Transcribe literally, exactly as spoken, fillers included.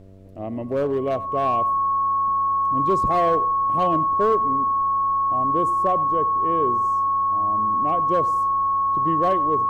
um, of where we left off, and just how how important um, this subject is, um, not just to be right with